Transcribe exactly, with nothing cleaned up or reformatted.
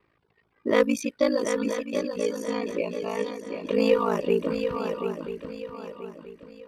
La visita a la zona empieza a viajar río arriba.